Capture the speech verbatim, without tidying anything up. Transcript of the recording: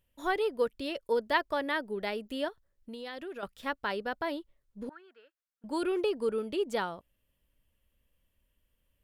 ମୁହଁରେ ଗୋଟିଏ ଓଦାକନା ଗୁଡ଼ାଇ ଦିଅ, ନିଆଁରୁ ରକ୍ଷା ପାଇବା ପାଇଁ ଭୂଇଁରେ ଗୁରୁଣ୍ଡି ଗୁରୁଣ୍ଡି ଯାଅ ।